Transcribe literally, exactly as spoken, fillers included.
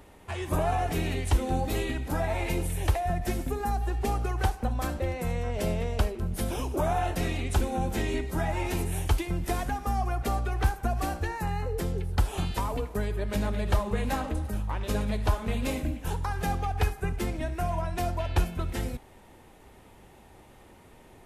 Worthy to be praised. Hey, King Selassie for the rest of my days. Worthy to be praised. King Kadamawe for the rest of my days. I will praise him and I'm going out and then I'm coming in.